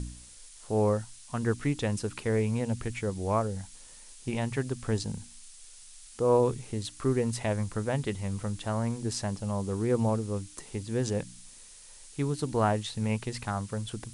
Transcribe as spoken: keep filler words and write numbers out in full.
For, under pretense of carrying in a pitcher of water, he entered the prison, though his prudence having prevented him from telling the sentinel the real motive of his visit, he was obliged to make his conference with the